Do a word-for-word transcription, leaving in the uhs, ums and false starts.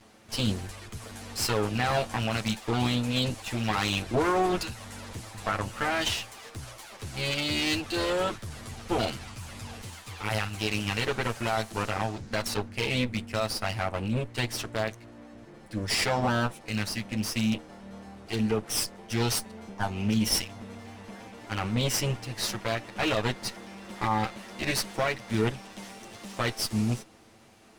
team. So now I'm gonna be going into my world, Battle Crash, and uh, boom. I am getting a little bit of lag, but I'll, that's okay because I have a new texture pack to show off, and as you can see, it looks just amazing. An amazing texture pack. I love it. Uh, it is quite good, quite smooth.